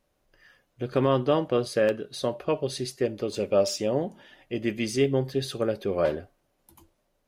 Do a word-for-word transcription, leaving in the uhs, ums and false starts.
Le commandant possède son propre système d'observation et de visée monté sur la tourelle.